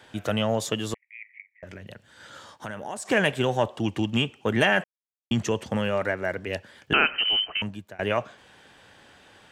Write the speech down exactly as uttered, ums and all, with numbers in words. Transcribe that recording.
ahhoz, hogy az legyen. Hanem azt kell neki rohadtul tudni, hogy lehet, nincs otthon olyan reverbje, lehet, gitárja,